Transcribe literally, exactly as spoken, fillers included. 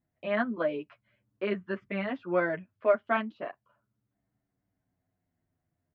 and lake is the Spanish word for friendship.